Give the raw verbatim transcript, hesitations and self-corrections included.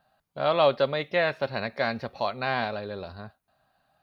แล้วเราจะไม่แก้สถานการณ์เฉพาะหน้าอะไรเลยเหรอฮะ